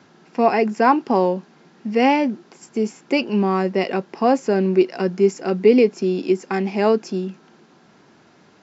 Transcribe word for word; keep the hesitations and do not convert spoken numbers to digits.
For example, there's this stigma that A person with A disability is unhealthy.